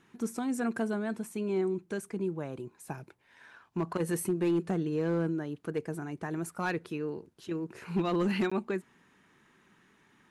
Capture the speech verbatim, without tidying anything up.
Dos sonhos era um casamento, assim, é um Tuscany wedding, sabe? Uma coisa, assim, bem italiana e poder casar na Itália. Mas claro que o, que o, que o valor é uma coisa